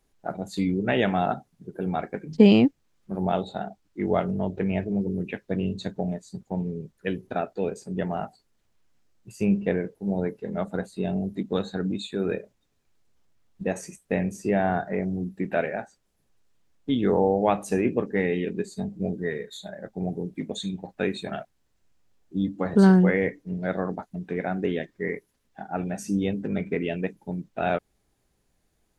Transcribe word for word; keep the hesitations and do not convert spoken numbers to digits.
a recibir una llamada de telemarketing, Sí, normal, o sea, igual no tenía como que mucha experiencia con eso, con el trato de esas llamadas, y sin querer como de que me ofrecían un tipo de servicio de, de asistencia en multitareas. Y yo accedí porque ellos decían como que, o sea, era como que un tipo sin costa adicional. Y pues eso claro. fue un error bastante grande, ya que al mes siguiente me querían descontar